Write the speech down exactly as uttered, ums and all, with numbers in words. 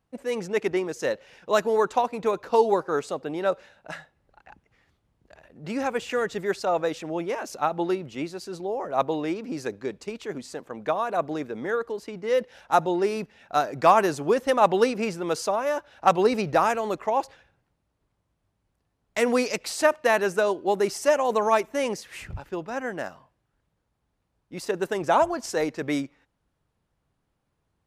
things Nicodemus said. Like when we're talking to a coworker or something, you know, do you have assurance of your salvation? Well, yes, I believe Jesus is Lord. I believe He's a good teacher who's sent from God. I believe the miracles He did. I believe uh, God is with Him. I believe He's the Messiah. I believe He died on the cross. And we accept that as though, well, they said all the right things. Whew, I feel better now. You said the things I would say to be